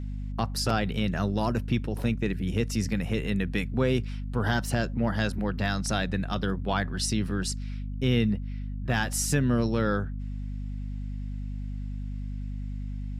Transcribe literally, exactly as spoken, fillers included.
upside in. A lot of people think that if he hits, he's going to hit in a big way. Perhaps has more has more downside than other wide receivers in that similar